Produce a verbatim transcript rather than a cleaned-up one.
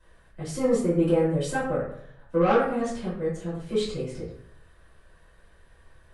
As soon as they began their supper, Veronica asked Temperance how the fish tasted.